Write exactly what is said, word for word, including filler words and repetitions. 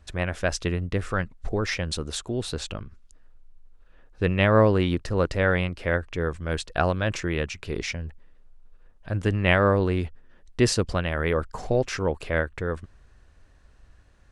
It's manifested in different portions of the school system. The narrowly utilitarian character of most elementary education, and the narrowly disciplinary or cultural character of